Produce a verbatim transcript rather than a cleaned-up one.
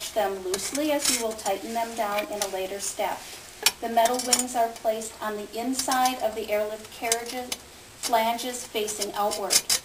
them loosely as you will tighten them down in a later step. The metal wings are placed on the inside of the airlift carriage's flanges facing outward.